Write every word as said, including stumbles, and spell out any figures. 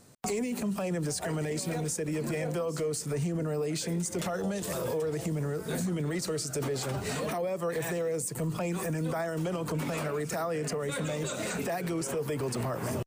Any complaint of discrimination in the city of Danville goes to the Human Relations Department or the Human Re- Human Resources Division. However, if there is a complaint, an environmental complaint or retaliatory complaint, that goes to the legal department.